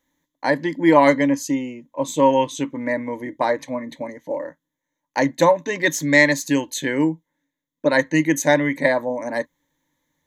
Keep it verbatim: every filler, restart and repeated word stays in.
I think we are going to see a solo Superman movie by twenty twenty-four. I don't think it's Man of Steel two, but I think it's Henry Cavill, and I